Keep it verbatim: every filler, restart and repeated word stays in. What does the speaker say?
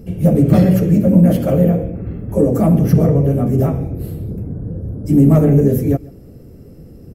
Y a mi padre subido en una escalera colocando su árbol de Navidad. Y mi madre le decía: